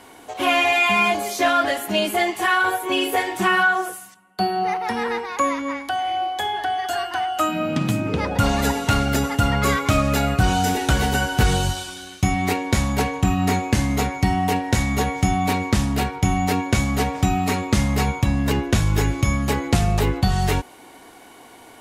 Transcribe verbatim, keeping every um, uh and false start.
Head, shoulders, knees and toes, knees and toes.